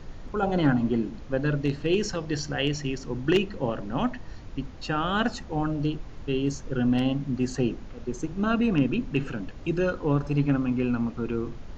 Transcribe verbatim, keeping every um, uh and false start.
അപ്പോൾ അങ്ങനെയാണെങ്കിൽ whether the face of the slice is oblique or not, the charge on the face remain the same. The sigma b may be different. ഇത് ഓർത്തിരിക്കണമെങ്കിൽ നമുക്കൊരു